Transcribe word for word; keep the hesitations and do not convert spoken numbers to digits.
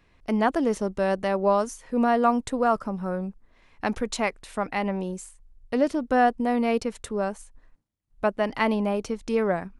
Another little bird there was, whom I longed to welcome home, and protect from enemies, a little bird no native to us, but than any native dearer.